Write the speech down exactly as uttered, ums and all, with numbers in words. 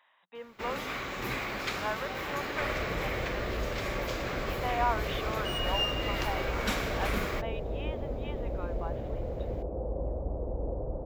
been blown and I really feel Here they are ashore in the old blockade, as was made years and years ago by Flint.